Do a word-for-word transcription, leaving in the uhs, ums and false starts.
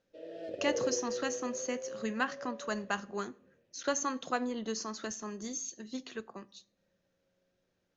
quatre cent soixante-sept rue Marc-Antoine Bargoin, soixante-trois mille deux cent soixante-dix Vic-le-Comte